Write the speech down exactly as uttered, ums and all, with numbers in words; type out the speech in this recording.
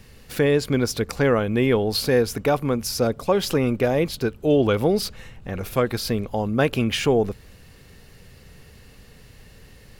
Affairs Minister Claire O'Neil says the government's uh, closely engaged at all levels and are focusing on making sure that